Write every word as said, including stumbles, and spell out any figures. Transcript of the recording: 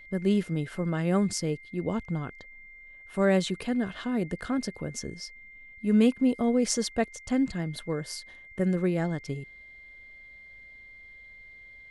Believe me, for my own sake, you ought not. For as you cannot hide the consequences, you make me always suspect ten times worse than the reality.